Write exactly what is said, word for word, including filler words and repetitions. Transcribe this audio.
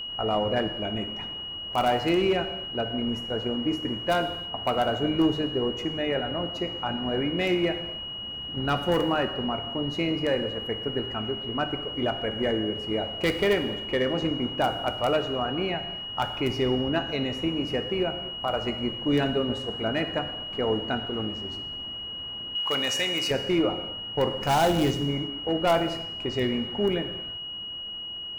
a la hora del planeta. Para ese día, la administración distrital apagará sus luces de ocho y media de la noche a nueve y media, una forma de tomar conciencia de los efectos del cambio climático y la pérdida de biodiversidad. ¿Qué queremos? Queremos invitar a toda la ciudadanía a que se una en esta iniciativa para seguir cuidando nuestro planeta que hoy tanto lo necesita. Con esta iniciativa, por cada diez mil hogares que se vinculen,